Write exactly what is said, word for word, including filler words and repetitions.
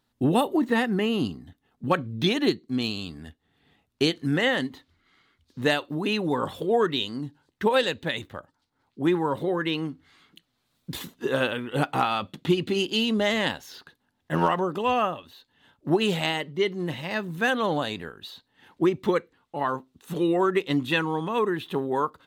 What would that mean? What did it mean? It meant that we were hoarding toilet paper. We were hoarding uh, uh, P P E masks and rubber gloves. We had didn't have ventilators. We put our Ford and General Motors to work